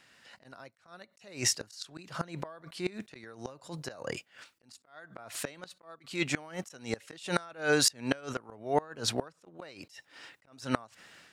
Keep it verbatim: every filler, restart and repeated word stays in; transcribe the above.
An iconic taste of sweet honey barbecue to your local deli. Inspired by famous barbecue joints and the aficionados who know the reward is worth the wait, comes an authentic